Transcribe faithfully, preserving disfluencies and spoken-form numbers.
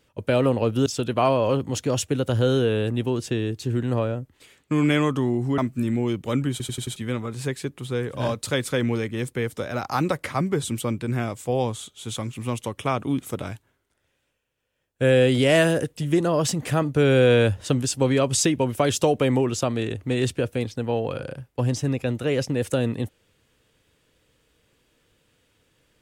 og Berglund røg videre, så det var jo også, måske også spillere, der havde øh, niveauet til, til hylden højere. Nu nævner du hurtigkampen imod Brøndby, så synes de vinder, var det seks et, du sagde, ja. Og tre tre mod A G F bagefter. Er der andre kampe, som sådan den her forårssæson, som sådan står klart ud for dig? Øh, ja, de vinder også en kamp, øh, som, hvor vi er oppe at se, hvor vi faktisk står bag målet sammen med, med Esbjerg-fansene, hvor, øh, hvor Hans Henrik Andreasen efter en, en